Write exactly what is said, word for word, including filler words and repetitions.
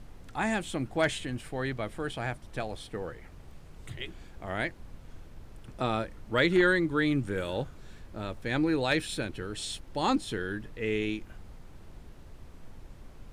I have some questions for you, but first I have to tell a story. Okay. All right. Uh, right here in Greenville, uh, Family Life Center sponsored a